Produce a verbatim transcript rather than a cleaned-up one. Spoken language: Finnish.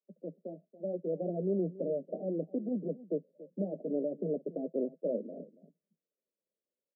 koska valtiovarainministeriöstä annettu budjetti maakunnille ja sillä pitää tulla toimeen.